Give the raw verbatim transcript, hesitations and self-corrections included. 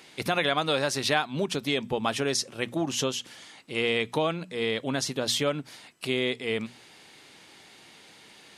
están reclamando desde hace ya mucho tiempo mayores recursos eh, con eh, una situación que... Eh,